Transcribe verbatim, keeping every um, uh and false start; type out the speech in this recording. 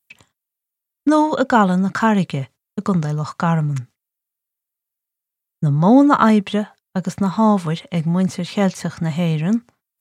nó a galan na carige a gundailech Garman. Na móna aibre agus na hábhair ag muintir cheilteach na héireann